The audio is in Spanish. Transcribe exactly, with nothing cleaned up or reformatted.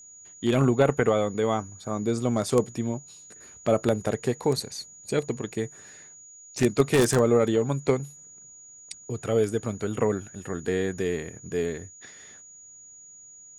Ir a un lugar, pero ¿a dónde vamos? ¿A dónde es lo más óptimo para plantar qué cosas? ¿Cierto? Porque siento que se valoraría un montón otra vez de pronto el rol, el rol de, de, de,